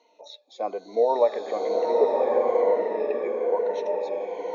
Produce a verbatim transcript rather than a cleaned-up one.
sounded more like a drunken tuba player than an orchestra's.